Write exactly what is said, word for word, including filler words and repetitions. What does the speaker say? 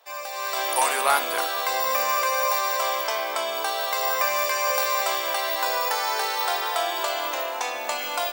Aurillander.